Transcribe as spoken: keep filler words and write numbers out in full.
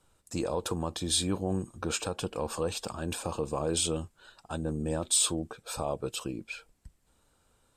Die Automatisierung gestattet auf recht einfache Weise einen Mehrzug-Fahrbetrieb.